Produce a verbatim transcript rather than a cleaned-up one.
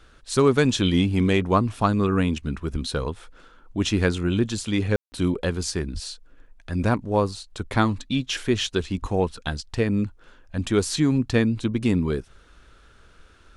So eventually he made one final arrangement with himself, which he has religiously held to ever since, and that was to count each fish that he caught as ten, and to assume ten to begin with.